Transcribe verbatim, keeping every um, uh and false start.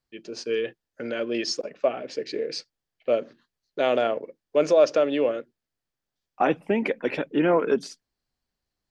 to see in at least like five, six years. But I don't know. When's the last time you went? I think, you know, it's